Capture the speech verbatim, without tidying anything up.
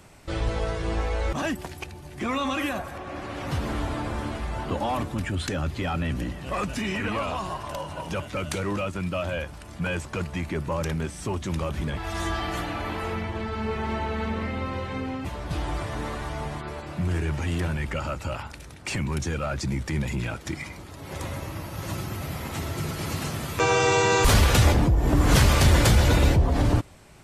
भाई गरुड़ा मर गया तो और कुछ उसे हथियाने में। हथिया जब तक गरुड़ा जिंदा है मैं इस गद्दी के बारे में सोचूंगा भी नहीं। मेरे भैया ने कहा था कि मुझे राजनीति नहीं आती।